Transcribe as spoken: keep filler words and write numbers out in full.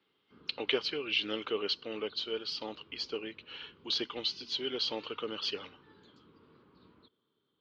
Au quartier original correspond l'actuel centre historique où s'est constitué le centre commercial.